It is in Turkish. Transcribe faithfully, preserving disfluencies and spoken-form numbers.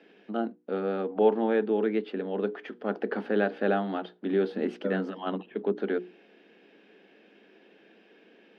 e, Bornova'ya doğru geçelim. Orada küçük parkta kafeler falan var. Biliyorsun eskiden Evet. zamanında çok oturuyorduk.